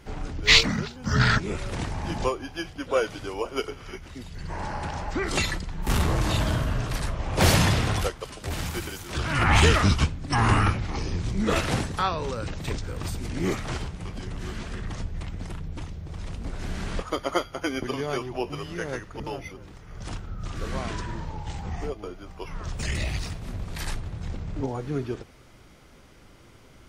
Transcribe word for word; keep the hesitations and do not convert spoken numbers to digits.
Иди снимай меня, Валя. Так, там, по-моему, встретились. I'll uh, take those. Они там все смотрят, как их подолжат. Давай, один пошел. Ну, один идет.